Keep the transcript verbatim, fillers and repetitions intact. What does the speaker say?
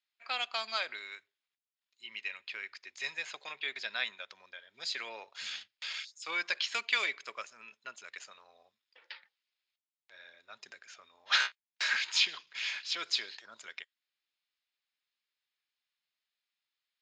から考える意味での教育って全然そこの教育じゃないんだと思うんだよね。むしろ、うん、そういった基礎教育とか、なんつうんだっけ、その、えー、なんていうんだっけ、その小中ってなんつうんだっけ、